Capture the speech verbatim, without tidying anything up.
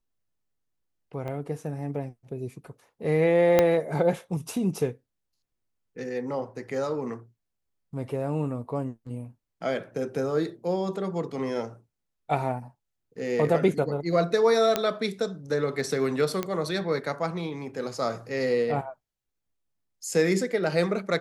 Por algo que hacen las hembras en específico. Eh, a ver, un chinche. Eh, no, te queda uno. Me queda uno, coño. A ver, te, te doy otra oportunidad. Ajá. Eh, Otra bueno, pista, igual, otra- igual te voy a dar la pista de lo que según yo son conocidas porque capaz ni, ni te la sabes. Eh, Ajá. se dice que las hembras